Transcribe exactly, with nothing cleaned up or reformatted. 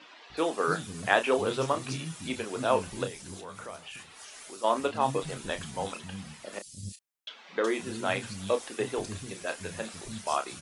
Silver, agile as a monkey, even without leg or crutch, was on the top of him next moment, and had buried his knife up to the hilt in that defenseless body.